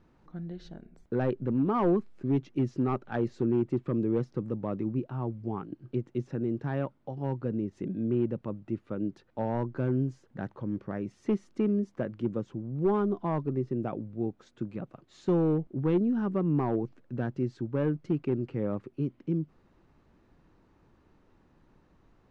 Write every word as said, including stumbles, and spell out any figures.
conditions. Like the mouth, which is not isolated from the rest of the body, we are one. It is an entire organism made up of different organs that comprise systems that give us one organism that works together. So when you have a mouth that is well taken care of, it improves